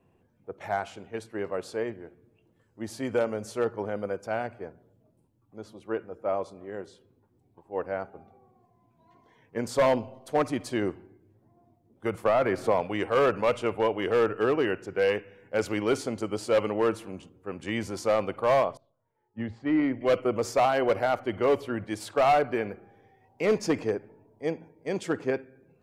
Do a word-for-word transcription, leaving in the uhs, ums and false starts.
the passion history of our Savior. We see them encircle him and attack him. And this was written a thousand years before it happened. In Psalm twenty-two, Good Friday Psalm, we heard much of what we heard earlier today as we listened to the seven words from, from Jesus on the cross. You see what the Messiah would have to go through, described in intricate, in, intricate